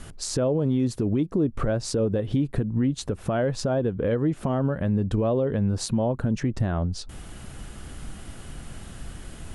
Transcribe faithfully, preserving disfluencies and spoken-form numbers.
Selwyn used the weekly press so that he could reach the fireside of every farmer and the dweller in the small country towns.